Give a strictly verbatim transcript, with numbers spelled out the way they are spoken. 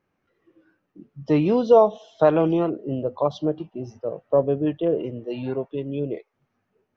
The use of phenol in cosmetics is prohibited in the European Union.